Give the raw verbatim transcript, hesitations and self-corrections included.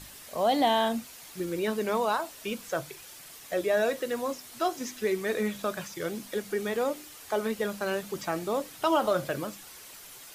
Hola. Bienvenidos de nuevo a Pizza Fit. El día de hoy tenemos dos disclaimers en esta ocasión. El primero, tal vez ya lo estarán escuchando, estamos las dos enfermas.